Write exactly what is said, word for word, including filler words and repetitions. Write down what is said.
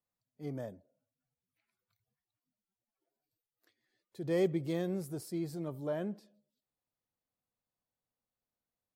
Amen. Today begins the season of Lent.